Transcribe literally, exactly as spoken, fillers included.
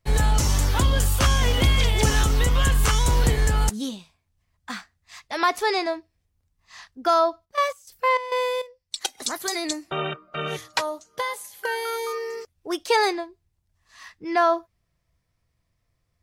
Yeah, uh, that my twin in them. Go best friend. That's my twin in them. Oh, best friend. We killing them. No.